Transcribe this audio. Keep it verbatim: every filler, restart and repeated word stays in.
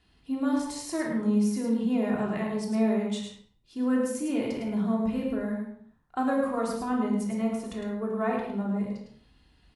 He must certainly soon hear of Anna's marriage. He would see it in the home paper. Other correspondents in Exeter would write him of it.